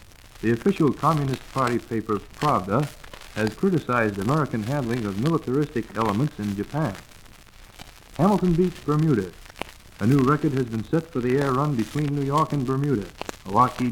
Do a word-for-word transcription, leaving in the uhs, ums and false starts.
The official Communist Party paper Pravda has criticized American handling of militaristic elements in Japan. Hamilton Beach, Bermuda. A new record has been set for the air run between New York and Bermuda. A Lockheed